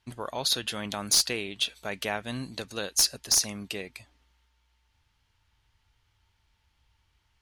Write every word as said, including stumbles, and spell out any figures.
And were also joined on stage by Gavin DeVlitz at the same gig.